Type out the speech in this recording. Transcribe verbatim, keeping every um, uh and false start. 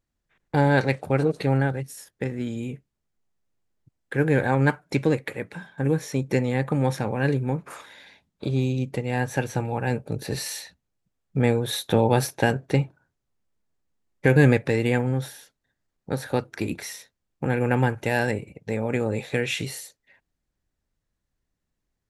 Ah, recuerdo que una vez pedí, creo que a un tipo de crepa, algo así, tenía como sabor a limón y tenía zarzamora, entonces me gustó bastante. Creo que me pediría unos, unos hot cakes con alguna manteada de, de Oreo o de Hershey's.